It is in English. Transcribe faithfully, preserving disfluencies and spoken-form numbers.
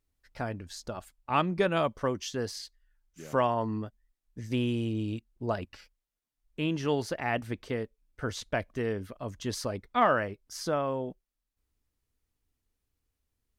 kind of stuff. I'm going to approach this yeah. from the, like, Angel's advocate perspective of just like, all right, so